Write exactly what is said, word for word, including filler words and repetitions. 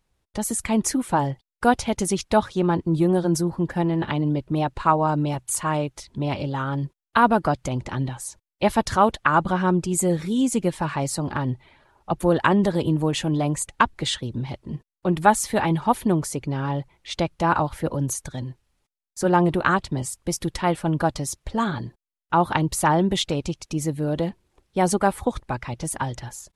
Das ist kein Zufall. Gott hätte sich doch jemanden Jüngeren suchen können, einen mit mehr Power, mehr Zeit, mehr Elan. Aber Gott denkt anders. Er vertraut Abraham diese riesige Verheißung an, obwohl andere ihn wohl schon längst abgeschrieben hätten. Und was für ein Hoffnungssignal steckt da auch für uns drin. Solange du atmest, bist du Teil von Gottes Plan. Auch ein Psalm bestätigt diese Würde, ja sogar Fruchtbarkeit des Alters.